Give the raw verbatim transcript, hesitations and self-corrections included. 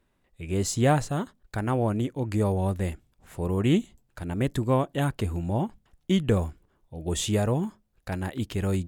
gĩsiasa kana woni ũngĩ o wothe, bũrũri kana mĩtugo ya kĩhumo, indo, gũciarwo kana ikĩro